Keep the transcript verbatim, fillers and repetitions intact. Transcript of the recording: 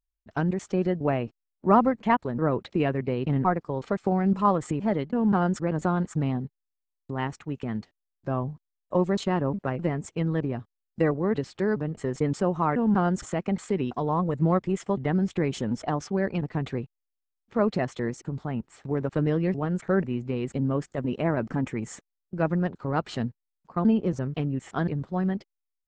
understated way, Robert Kaplan wrote the other day in an article for Foreign Policy headed Oman's Renaissance Man. Last weekend, though, overshadowed by events in Libya, there were disturbances in Sohar, Oman's second city, along with more peaceful demonstrations elsewhere in the country. Protesters' complaints were the familiar ones heard these days in most of the Arab countries: government corruption, cronyism and youth unemployment.